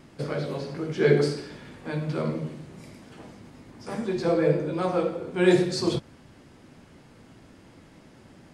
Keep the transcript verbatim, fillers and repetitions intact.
I write a lot of good jokes, and um, somebody tell me another very sort of